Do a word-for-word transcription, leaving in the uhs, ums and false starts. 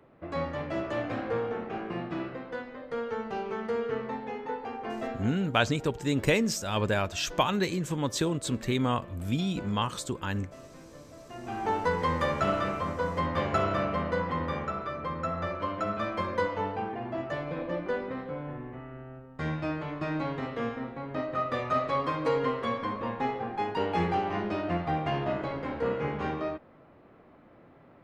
Hm, weiß nicht, ob du den kennst, aber der hat spannende Informationen zum Thema, wie machst du ein